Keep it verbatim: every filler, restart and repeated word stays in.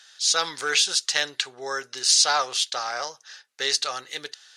Some verses tend toward the Sao style, based on imitation